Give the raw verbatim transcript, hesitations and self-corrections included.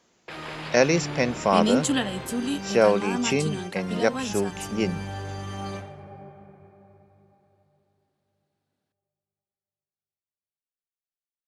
Alice's pen-father, Xiao Li-chin and Yap Soo-yin.